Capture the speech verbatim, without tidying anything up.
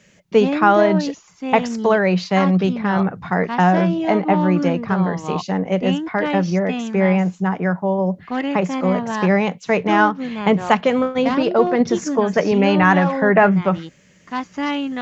the college exploration become a part of an everyday conversation. It is part of your experience, not your whole high school experience right now. And secondly, be open to schools that you may not have heard of before.